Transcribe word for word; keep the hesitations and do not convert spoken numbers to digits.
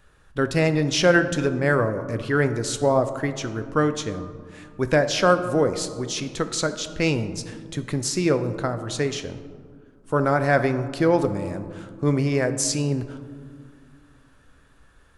D'Artagnan shuddered to the marrow at hearing the suave creature reproach him with that sharp voice which she took such pains to conceal in conversation, for not having killed a man whom he had seen